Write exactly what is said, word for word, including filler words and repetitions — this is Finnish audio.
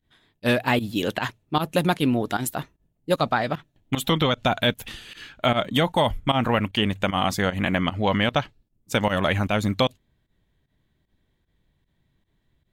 ö, äijiltä. Mä ajattelin, että mäkin muutan sitä joka päivä. Musta tuntuu, että, että ö, joko mä oon ruvennut kiinnittämään asioihin enemmän huomiota. Se voi olla ihan täysin totta.